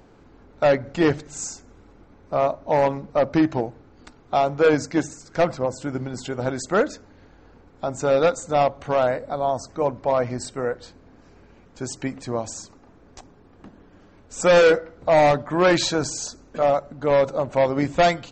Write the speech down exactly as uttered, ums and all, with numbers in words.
uh, gifts uh, on uh, people. And those gifts come to us through the ministry of the Holy Spirit. And so let's now pray and ask God by His Spirit to speak to us. So, our gracious uh, God and Father, we thank you.